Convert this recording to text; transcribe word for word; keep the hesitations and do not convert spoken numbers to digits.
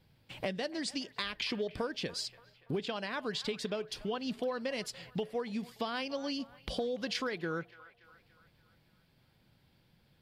And then there's the actual purchase, which on average takes about twenty-four minutes before you finally pull the trigger